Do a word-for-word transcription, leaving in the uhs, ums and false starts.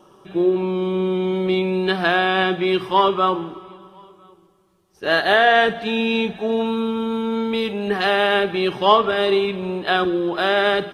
منها بخبر سآتيكم منها بخبر أو آتيكم